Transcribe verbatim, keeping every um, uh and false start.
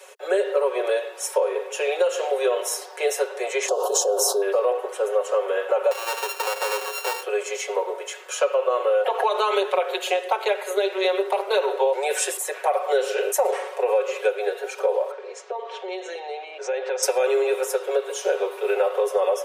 My robimy swoje, czyli inaczej mówiąc pięćset pięćdziesiąt tysięcy do roku przeznaczamy na gabinety stomatologiczne, w których dzieci mogą być przebadane. Dokładamy praktycznie tak, jak znajdujemy partnerów, bo nie wszyscy partnerzy chcą prowadzić gabinety w szkołach. I stąd między innymi zainteresowanie Uniwersytetu Medycznego, który na to znalazł